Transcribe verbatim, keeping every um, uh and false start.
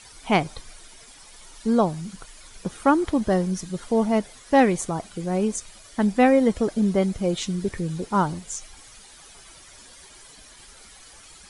Head. Long. The frontal bones of the forehead very slightly raised, and very little indentation between the eyes.